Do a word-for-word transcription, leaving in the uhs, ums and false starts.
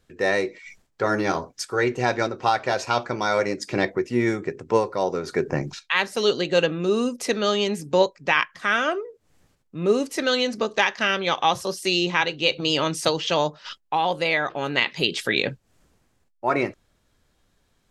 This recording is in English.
today. Darnell, it's great to have you on the podcast. How can my audience connect with you, get the book, all those good things? Absolutely. Go to move to millions book dot com. move to millions book dot com. You'll also see how to get me on social, all there on that page for you. Audience.